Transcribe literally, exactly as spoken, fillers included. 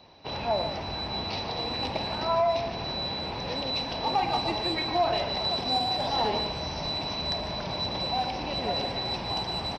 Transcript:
Oh my God, it's been recorded.